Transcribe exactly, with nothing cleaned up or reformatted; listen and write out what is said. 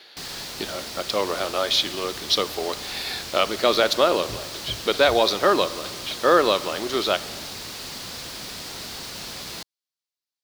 You know, I told her how nice she looked and so forth, uh, because that's my love language. But that wasn't her love language. Her love language was acting.